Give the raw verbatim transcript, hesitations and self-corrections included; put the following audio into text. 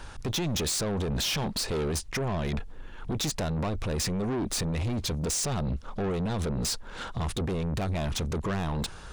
The ginger sold in the shops here is dried, which is done by placing the roots in the heat of the sun or in ovens after being dug out of the ground.